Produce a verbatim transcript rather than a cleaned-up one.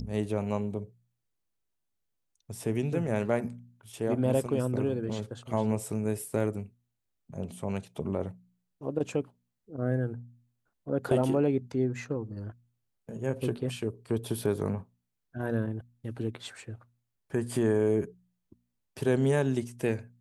Heyecanlandım. Sevindim yani, ben şey Bir merak yapmasını uyandırıyordu isterdim. Evet, Beşiktaş maçları. kalmasını da isterdim. Yani sonraki turlara. O da çok aynen. O da Peki, karambole gittiği bir şey oldu ya. yapacak bir Peki. şey yok. Kötü sezonu. Aynen aynen. Yapacak hiçbir şey yok. Peki, Premier Lig'de